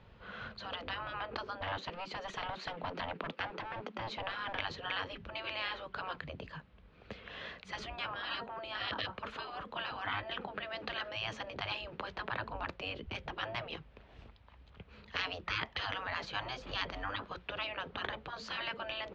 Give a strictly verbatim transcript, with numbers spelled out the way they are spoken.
Sobre todo en momentos donde los servicios de salud se encuentran importantemente tensionados en relación a la disponibilidad de sus camas críticas. Se hace un llamado a la comunidad a, por favor, colaborar en el cumplimiento de las medidas sanitarias impuestas para combatir esta pandemia, a evitar aglomeraciones y a tener una postura y un actuar responsable con el